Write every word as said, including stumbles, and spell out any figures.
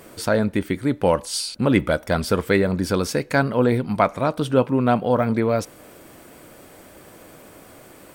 Scientific Reports melibatkan survei yang diselesaikan oleh empat ratus dua puluh enam orang dewasa